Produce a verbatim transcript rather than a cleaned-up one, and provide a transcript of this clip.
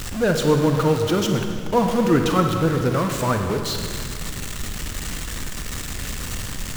That's what one calls judgment. A hundred times better than our fine wits.